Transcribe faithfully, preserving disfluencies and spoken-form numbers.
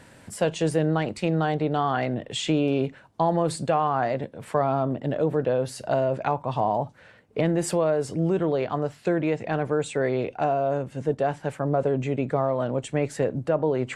such as in nineteen ninety-nine, she almost died from an overdose of alcohol. And this was literally on the thirtieth anniversary of the death of her mother, Judy Garland, which makes it doubly